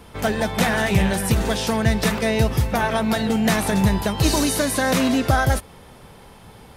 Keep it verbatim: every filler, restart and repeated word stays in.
Palagayan ng sitwasyon, nandyan kayo para malunasan. Handang ibuwis ang sarili para